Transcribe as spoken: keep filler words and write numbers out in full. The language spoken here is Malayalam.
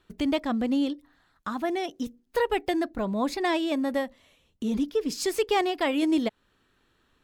ത്തിന്റെ കമ്പനിയിൽ അവന് ഇത്ര പെട്ടെന്ന് പ്രൊമോഷനായി എന്നത് എനിക്ക് വിശ്വസിക്കാനേ കഴിയുന്നില്ല.